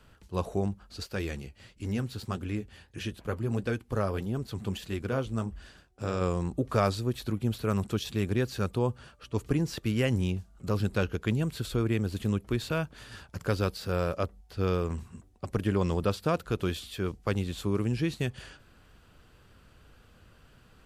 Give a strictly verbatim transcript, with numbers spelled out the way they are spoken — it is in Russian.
плохом состоянии. И немцы смогли решить эту проблему и дают право немцам, в том числе и гражданам, э, указывать другим странам, в том числе и Греции, на то, что, в принципе, и они должны так же, как и немцы в свое время, затянуть пояса, отказаться от э, определенного достатка, то есть понизить свой уровень жизни,